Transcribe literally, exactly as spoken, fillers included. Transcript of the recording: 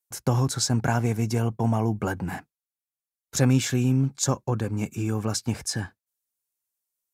Z toho, co jsem právě viděl, pomalu bledne. Přemýšlím, co ode mě Io vlastně chce.